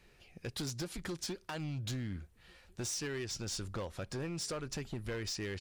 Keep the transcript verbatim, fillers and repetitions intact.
It was difficult to undo the seriousness of golf. I then started taking it very seriously.